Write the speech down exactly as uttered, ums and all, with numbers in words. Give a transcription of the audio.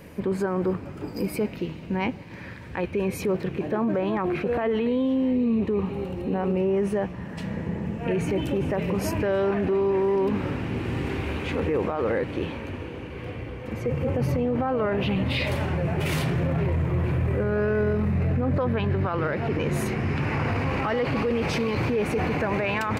usando esse aqui, né? Aí tem esse outro aqui também, ó, que fica lindo na mesa. Esse aqui tá custando... Deixa eu ver o valor aqui. Esse aqui tá sem o valor, gente. Uh, não tô vendo o valor aqui nesse. Olha que bonitinho aqui, esse aqui também, ó.